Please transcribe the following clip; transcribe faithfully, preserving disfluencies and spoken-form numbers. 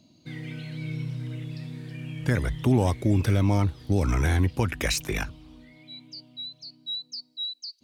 Tervetuloa kuuntelemaan Luonnon ääni -podcastia.